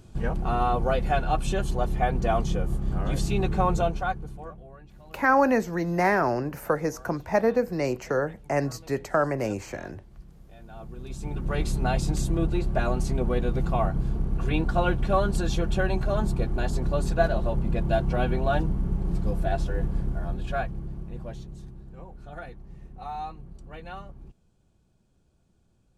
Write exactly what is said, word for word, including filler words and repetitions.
Yep. Uh, right hand upshift, left hand downshift. Right. You've seen the cones on track before. Orange color. Cowan is renowned for his competitive nature and determination. And uh, releasing the brakes nice and smoothly, balancing the weight of the car. Green colored cones as your turning cones. Get nice and close to that. It'll help you get that driving line to go faster around the track. Any questions? No. All right. Um, right now,